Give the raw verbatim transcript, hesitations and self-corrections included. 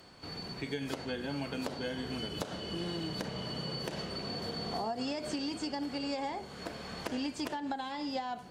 Chicken दो प्याज है, मटन दो प्याज इसमें डाल। और ये चिल्ली चिकन के लिए है। चिल्ली चिकन बनाएं या